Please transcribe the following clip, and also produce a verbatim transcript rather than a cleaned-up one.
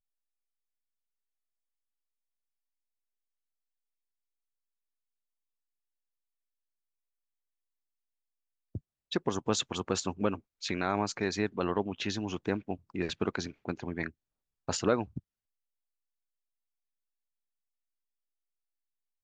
Sí, por supuesto, por supuesto. Bueno, sin nada más que decir, valoro muchísimo su tiempo y espero que se encuentre muy bien. Hasta luego.